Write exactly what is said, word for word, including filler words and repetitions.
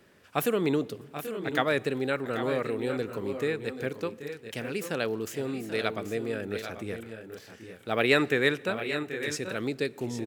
Hace unos minutos acaba de terminar una nueva reunión del comité de expertos que analiza la evolución de la pandemia en nuestra tierra. La variante Delta, que se transmite con